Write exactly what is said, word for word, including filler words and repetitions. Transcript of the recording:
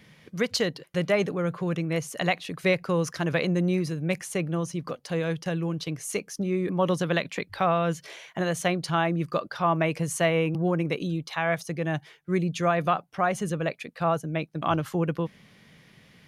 Richard, the day that we're recording this, electric vehicles kind of are in the news with mixed signals. You've got Toyota launching six new models of electric cars. And at the same time, you've got car makers saying, warning that E U tariffs are going to really drive up prices of electric cars and make them unaffordable.